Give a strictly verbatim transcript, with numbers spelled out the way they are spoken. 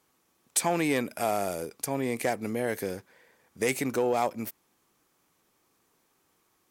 Tony and uh, Tony and Captain America, they can go out and